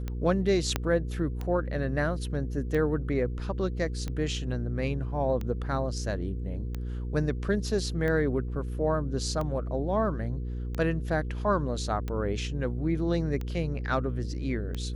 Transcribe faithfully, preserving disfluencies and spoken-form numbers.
one day spread through court an announcement that there would be a public exhibition in the main hall of the palace that evening, when the Princess Mary would perform the somewhat alarming, but in fact harmless operation of wheedling the king out of his ears.